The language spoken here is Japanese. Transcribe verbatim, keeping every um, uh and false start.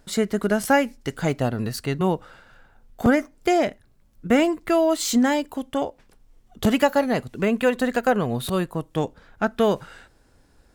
教えてくださいって書いてあるんですけど、これって勉強をしないこと、取り掛かれないこと、勉強に取り掛かるのが遅いこと、あと